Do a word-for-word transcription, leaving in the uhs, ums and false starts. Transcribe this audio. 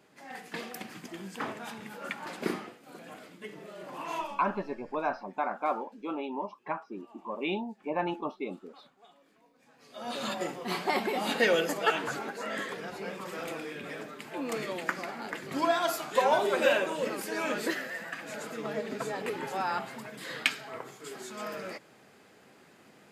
Antes de que pueda saltar a cabo, John Amos, Kathy y Corinne quedan inconscientes. Du er så dårlig!